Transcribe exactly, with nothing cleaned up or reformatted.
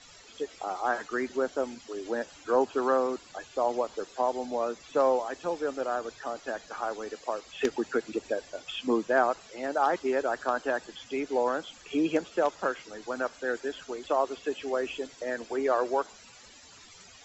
Uh, I agreed with them. We went, drove the road. I saw what their problem was. So I told them that I would contact the highway department, see if we couldn't get that uh, smoothed out. And I did. I contacted Steve Lawrence. He himself personally went up there this week, saw the situation, and we are working